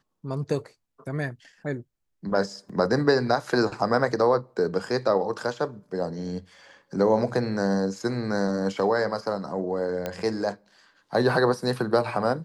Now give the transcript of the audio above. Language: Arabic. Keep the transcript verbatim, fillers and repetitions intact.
منطقي. تمام. حلو. بس بعدين بنقفل الحمامة كده دوت بخيط أو عود خشب يعني، اللي هو ممكن آه، سن آه، شواية مثلا أو آه، خلة، أي حاجة بس نقفل بيها الحمام.